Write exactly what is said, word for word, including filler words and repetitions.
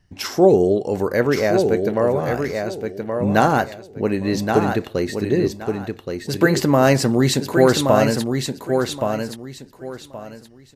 control over every control aspect of our lives, every aspect of our not lives. What it is not put into place to do. Put into place. This brings to mind some recent correspondence, some recent correspondence, recent correspondence.